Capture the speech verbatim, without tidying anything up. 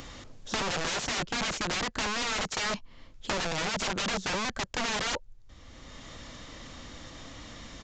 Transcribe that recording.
இந்த மாசம் அக்கீரசி வேற கண்ணை ஆயிடுச்சே. இந்த மேனேஜர் வேற என்ன கத்துவாரோ.